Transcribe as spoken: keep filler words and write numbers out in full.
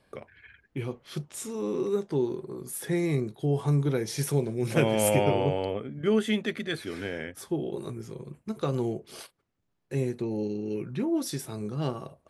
か。いや、普通だとせんえんこう半ぐらいしそうなもんなんですけど、ああ、良心的ですよね。そうなんですよ。なんかあの、えっと、漁師さんが、